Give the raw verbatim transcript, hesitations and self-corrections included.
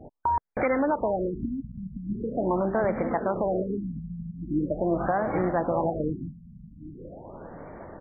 Tenemos la programación. Es el momento de que el catorce de enero y va a llegar a la